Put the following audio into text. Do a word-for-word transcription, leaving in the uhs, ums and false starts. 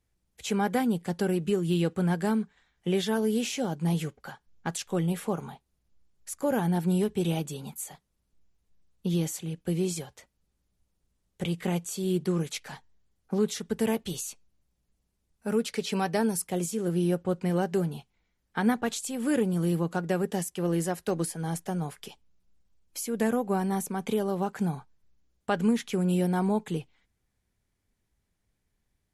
В чемодане, который бил ее по ногам, лежала еще одна юбка от школьной формы. Скоро она в нее переоденется. Если повезет. «Прекрати, дурочка. Лучше поторопись». Ручка чемодана скользила в ее потной ладони. Она почти выронила его, когда вытаскивала из автобуса на остановке. Всю дорогу она смотрела в окно. Подмышки у нее намокли.